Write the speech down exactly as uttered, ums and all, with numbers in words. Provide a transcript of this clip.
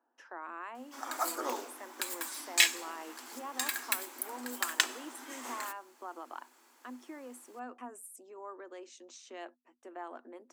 try. Something was said like, yeah, that's hard, we'll move on. At least we have blah, blah, blah. I'm curious, what has your relationship development